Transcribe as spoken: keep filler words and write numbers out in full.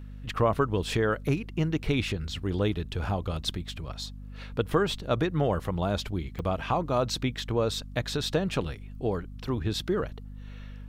Crawford will share eight indications related to how God speaks to us. But first, a bit more from last week about how God speaks to us existentially, or through His Spirit.